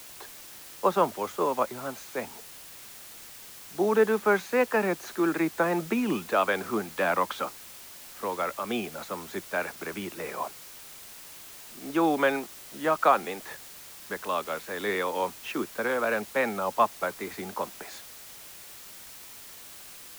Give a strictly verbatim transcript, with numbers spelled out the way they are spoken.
och som får sova i hans säng. Borde du för säkerhets skull rita en bild av en hund där också? Frågar Amina som sitter bredvid Leo. Jo, men jag kan inte, beklagar sig Leo och skjuter över en penna och papper till sin kompis.